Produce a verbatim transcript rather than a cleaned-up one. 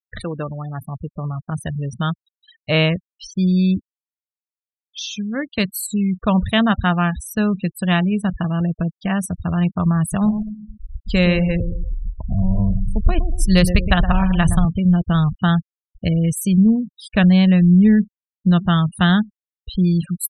très au de loin la santé de ton enfant, sérieusement. Euh, puis, je veux que tu comprennes à travers ça, ou que tu réalises à travers le podcast, à travers l'information, que on, faut pas être le spectateur de la santé de notre enfant. Euh, c'est nous qui connaissons le mieux notre enfant, puis il faut que tu